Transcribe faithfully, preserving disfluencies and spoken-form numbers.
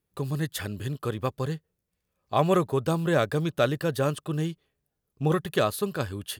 ଲୋକମାନେ ଛାନ୍‌ଭିନ୍ କରିବା ପରେ, ଆମର ଗୋଦାମରେ ଆଗାମୀ ତାଲିକା ଯାଞ୍ଚକୁ ନେଇ ମୋର ଟିକେ ଆଶଙ୍କା ହେଉଛି।